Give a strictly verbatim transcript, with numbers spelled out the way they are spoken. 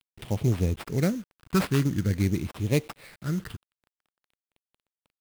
betroffen selbst, oder? Deswegen übergebe ich direkt an Chris.